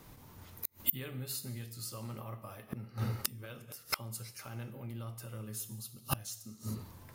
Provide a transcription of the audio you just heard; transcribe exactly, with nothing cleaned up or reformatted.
Hier müssen wir zusammenarbeiten, die Welt kann sich keinen Unilateralismus leisten.